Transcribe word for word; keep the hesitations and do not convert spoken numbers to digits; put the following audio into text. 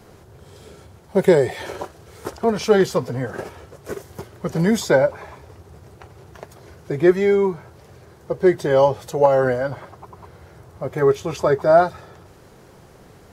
Okay, I want to show you something here. With the new set, they give you a pigtail to wire in, okay, which looks like that.